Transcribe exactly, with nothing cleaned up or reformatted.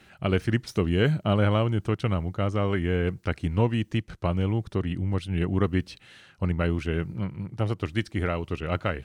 Ale Philips to vie, ale hlavne to, čo nám ukázal, je taký nový typ panelu, ktorý umožňuje urobiť, oni majú, že tam sa to vždycky hrá o to, že aká je